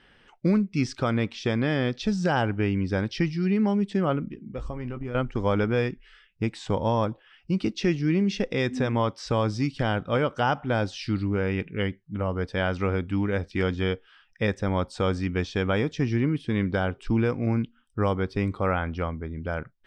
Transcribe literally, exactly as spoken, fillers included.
اون دیسکانکشنه چه ضربه‌ای میزنه؟ چه جوری ما میتونیم، حالا بخوام اینو بیارم تو قالب یک سوال، اینکه چه جوری میشه اعتماد سازی کرد؟ آیا قبل از شروع رابطه از راه دور احتیاج اعتماد سازی بشه و یا چه جوری میتونیم در طول اون رابطه این کار رو انجام بدیم؟ در